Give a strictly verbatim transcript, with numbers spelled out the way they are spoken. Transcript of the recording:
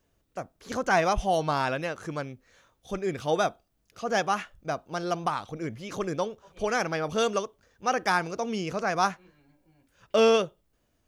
แต่พี่เข้าใจว่าพอมาแล้วเนี่ยคือมันคนอื่นเขาแบบเข้าใจปะแบบมันลำบากคนอื่นพี่คนอื่นต้องโพสหน้าทำไมมาเพิ่มแล้วมาตรการมันก็ต้องมีเข้าใจปะเออ